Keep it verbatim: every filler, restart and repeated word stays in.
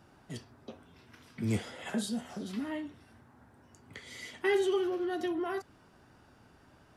Has, has nine. I just want to go to